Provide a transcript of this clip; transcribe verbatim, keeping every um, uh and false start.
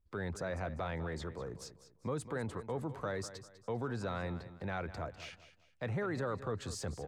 experience I had buying razor blades. Most brands were overpriced, overdesigned, and out of touch. At Harry's, our approach is simple.